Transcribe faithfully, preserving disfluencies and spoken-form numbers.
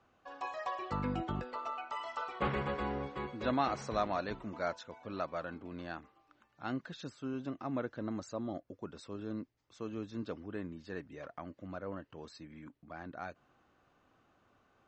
Jama'a assalamu alaikum ga cikakkun labaran duniya. An kashe sojojin Amurka na musamman uku da sojojin jamhuriyar Nijar biyar, an kuma raunata wasu biyu bayan da aka